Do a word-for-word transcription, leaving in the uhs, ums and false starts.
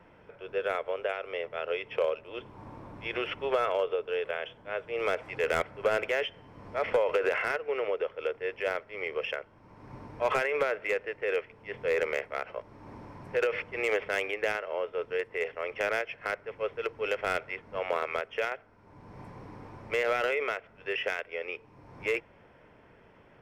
حدود روان در محورهای چالوس، دیروزکو و آزادراه رشت از این مسیر رفت و برگشت و فاقد هر گونه مداخلات جوی می باشند. آخرین وضعیت ترافیکی سایر محورها: ترافیک نیمه سنگین در آزادراه تهران کرج، حد فاصل پل فردیس تا محمدشهر، محورهای مسدود شهریانی یک